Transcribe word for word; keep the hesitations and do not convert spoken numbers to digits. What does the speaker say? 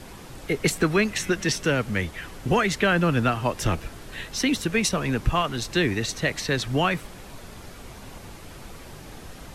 It's the winks that disturb me. What is going on in that hot tub? Seems to be something that partners do. This text says, wife